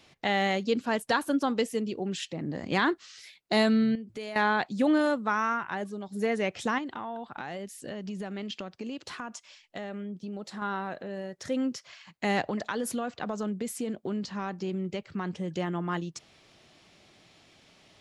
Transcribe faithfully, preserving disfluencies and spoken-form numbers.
Äh, jedenfalls, das sind so ein bisschen die Umstände, ja. Ähm, der Junge war also noch sehr, sehr klein auch, als äh, dieser Mensch dort gelebt hat. Ähm, die Mutter äh, trinkt äh, und alles läuft aber so ein bisschen unter dem Deckmantel der Normalität.